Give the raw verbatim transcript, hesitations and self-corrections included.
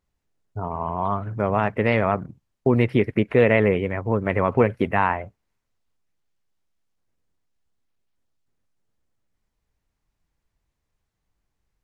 อ๋อแบบว่าจะได้แบบว่าพูด native speaker ได้เลยใช่ไหมพูดหมายถึงว่าพูดอังกฤษได้